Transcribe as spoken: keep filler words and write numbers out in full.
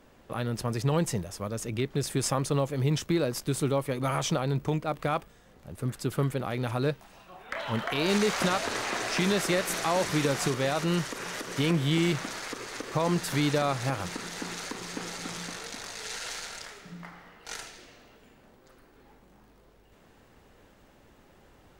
einundzwanzig neunzehn, das war das Ergebnis für Samsonov im Hinspiel, als Düsseldorf ja überraschend einen Punkt abgab. Ein fünf zu fünf in eigener Halle. Und ähnlich knapp schien es jetzt auch wieder zu werden. Yingyi kommt wieder heran.